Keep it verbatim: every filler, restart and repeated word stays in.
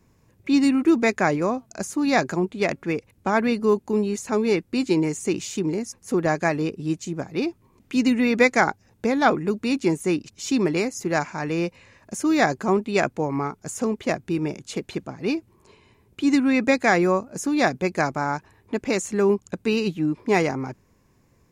ပြည်သူလူထုဘက်ကရောအစိုးရခေါင်းတရအတွက်ဘာတွေကိုကူညီဆောင်ရွက်ပေးခြင်းနဲ့စိတ်ရှိမလဲဆိုတာကလည်းအရေးကြီးပါတယ်ပြည်သူတွေဘက်ကဘယ်လောက်လုပ်ပေးခြင်းစိတ်ရှိမလဲဆိုတာဟာလည်းအစိုးရခေါင်းတရအပေါ်မှာအဆုံးဖြတ်ပေးမယ့်အချက်ဖြစ်ပါတယ်ပြည်သူတွေဘက်ကရောအစိုးရဘက်ကပါနှစ်ဖက်စလုံးအပေးအယူမျှရမှာ